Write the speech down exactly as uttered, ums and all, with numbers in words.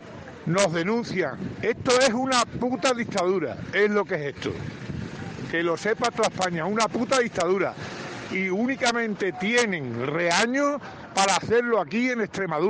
nos denuncian. Esto es una puta dictadura, es lo que es esto. Que lo sepa toda España, una puta dictadura. Y únicamente tienen reaño para hacerlo aquí en Extremadura.